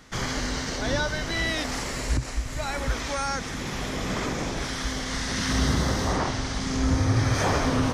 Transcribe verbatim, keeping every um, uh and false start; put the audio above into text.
Ayan, baby! Kaya mo na squad!